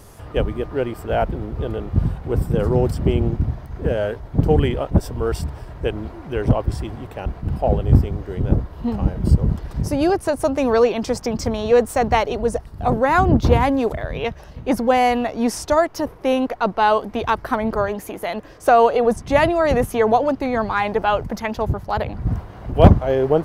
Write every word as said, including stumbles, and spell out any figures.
yeah, we get ready for that, and, and then with the roads being uh, totally submersed, then there's obviously, you can't haul anything during that hmm. time. So. so you had said something really interesting to me. You had said that it was around January is when you start to think about the upcoming growing season. So it was January this year. What went through your mind about potential for flooding? Well, I went